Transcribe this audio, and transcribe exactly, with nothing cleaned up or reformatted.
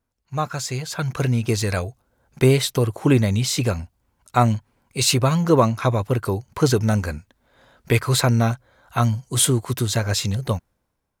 माखासे सानफोरनि गेजेराव बे स्ट'र खुलिनायनि सिगां आं इसिबां गोबां हाबाफोरखौ फोजोबनांगोन, बेखौ सान्ना आं उसु-खुथु जागासिनो दं।